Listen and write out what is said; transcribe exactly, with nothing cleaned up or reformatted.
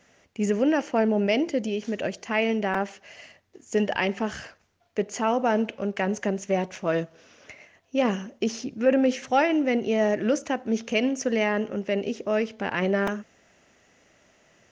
Diese wundervollen Momente, die ich mit euch teilen darf, sind einfach bezaubernd und ganz, ganz wertvoll. Ja, ich würde mich freuen, wenn ihr Lust habt, mich kennenzulernen und wenn ich euch bei einer